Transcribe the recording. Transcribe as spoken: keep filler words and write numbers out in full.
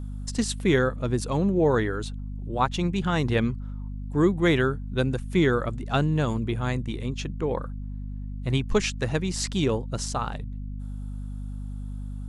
His fear of his own warriors watching behind him grew greater than the fear of the unknown behind the ancient door, and he pushed the heavy skeel aside.